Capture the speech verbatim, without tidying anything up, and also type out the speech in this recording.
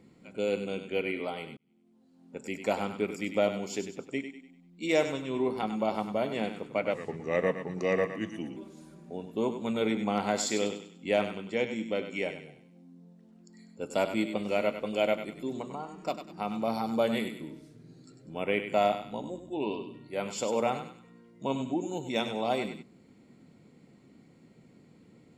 ke negeri lain. Ketika hampir tiba musim petik, ia menyuruh hamba-hambanya kepada penggarap-penggarap itu untuk menerima hasil yang menjadi bagiannya. Tetapi penggarap-penggarap itu menangkap hamba-hambanya itu. Mereka memukul yang seorang, membunuh yang lain,